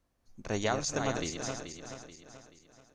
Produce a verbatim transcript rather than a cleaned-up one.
Reials de Madrid.